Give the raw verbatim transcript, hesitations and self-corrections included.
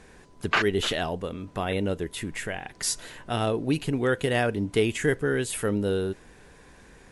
the British album by another two tracks. Uh, we can work it out in Day Trippers from the